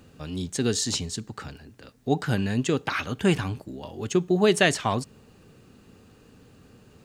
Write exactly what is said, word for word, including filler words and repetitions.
呃，你这个事情是不可能的，我可能就打了退堂鼓哦，我就不会再朝